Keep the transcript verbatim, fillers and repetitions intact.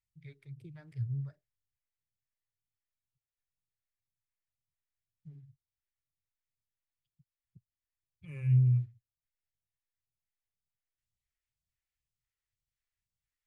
cái cái kỹ năng kiểu như vậy. Ừ. Ừ.